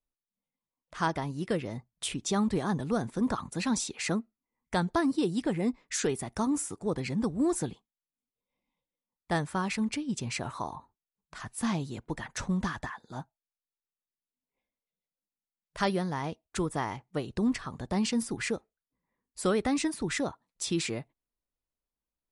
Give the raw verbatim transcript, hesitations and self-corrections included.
他敢一个人去江对岸的乱坟岗子上写生，敢半夜一个人睡在刚死过的人的屋子里。但发生这件事后，他再也不敢冲大胆了。他原来住在伪东厂的单身宿舍，所谓单身宿舍，其实